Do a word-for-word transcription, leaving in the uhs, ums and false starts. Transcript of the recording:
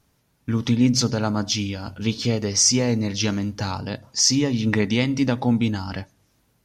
L'utilizzo della magia richiede sia energia mentale sia gli ingredienti da combinare.